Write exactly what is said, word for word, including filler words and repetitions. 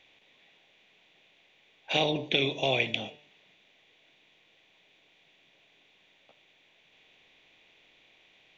How do I know?